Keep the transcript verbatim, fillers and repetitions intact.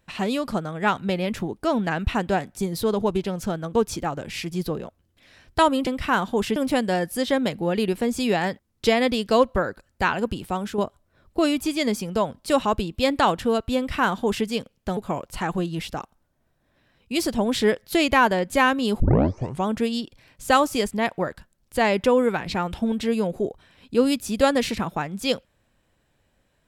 很有可能让美联储更难判断紧缩的货币政策能够起到的实际作用。道明侦看后实证券的资深美国利率分析员 Gennady Goldberg 打了个比方说，过于激进的行动就好比边倒车边看后视镜，等出口才会意识到。与此同时，最大的加密恐慌之一 Celsius Network 在周日晚上通知用户，由于极端的市场环境，